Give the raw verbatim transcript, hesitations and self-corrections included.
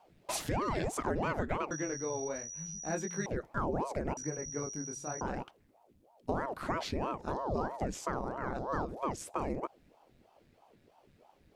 Feelings are never gonna, gonna go away. As a creature, you're always gonna, gonna go through the cycle. Oh, I'm crushing. I love this song. I love this thing.